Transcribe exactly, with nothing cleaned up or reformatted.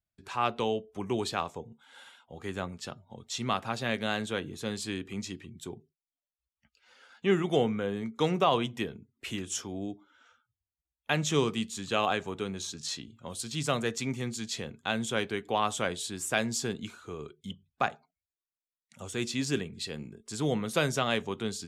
他都不落下风，我可以这样讲哦，起码他现在跟安帅也算是平起平坐。因为如果我们公道一点，撇除安切洛蒂执教埃弗顿的时期哦，实际上在今天之前，安帅对瓜帅是三胜一和一败哦，所以其实是领先的。只是我们算上埃弗顿时